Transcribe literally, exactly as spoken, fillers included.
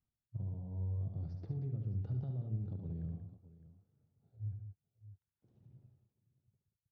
어, 아, 스토리가 좀 탄탄한가 보네요. 네.